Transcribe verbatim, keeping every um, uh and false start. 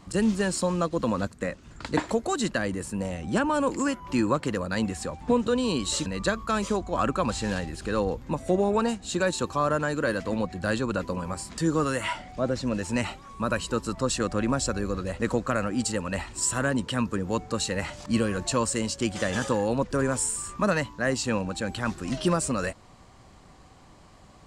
全然そんなこともなくて。で、ここ自体ですね、山の上っていうわけではないんですよ。本当に、ね、若干標高あるかもしれないですけど、まあ、ほぼほぼね、市街地と変わらないぐらいだと思って大丈夫だと思います。ということで、私もですね、また一つ年を取りましたということで、で、ここからの位置でもね、さらにキャンプに没頭してね、いろいろ挑戦していきたいなと思っております。まだね、来週ももちろんキャンプ行きますので、